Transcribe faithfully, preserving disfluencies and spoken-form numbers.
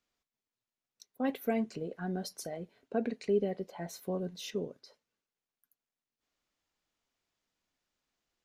Quite frankly, I must say publicly that it has fallen short.